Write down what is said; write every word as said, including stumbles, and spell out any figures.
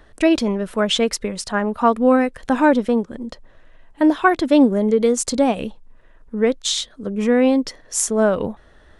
Drayton, before Shakespeare's time, called Warwick the heart of England, and the heart of England it is today, rich, luxuriant, slow,